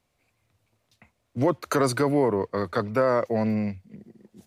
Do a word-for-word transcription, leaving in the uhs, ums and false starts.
Вот к разговору, когда он